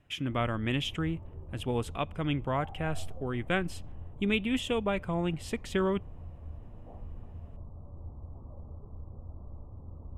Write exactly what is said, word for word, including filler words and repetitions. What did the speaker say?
about our ministry, as well as upcoming broadcasts or events, you may do so by calling six zero